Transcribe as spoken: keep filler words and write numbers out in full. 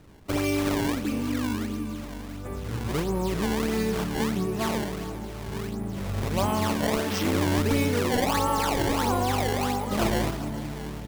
Long as you